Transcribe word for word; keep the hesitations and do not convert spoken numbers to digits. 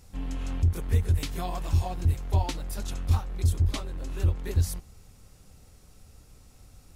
The bigger they are, the harder they fall. A touch of pot mixed with blunt and a little bit of